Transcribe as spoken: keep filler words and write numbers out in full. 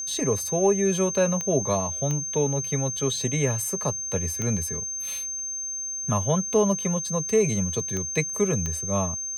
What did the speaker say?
しろそういう状態の方が本当の気持ちを知りやすかったりするんですよ。まあ本当の気持ちの定義にもちょっと寄ってくるんですが、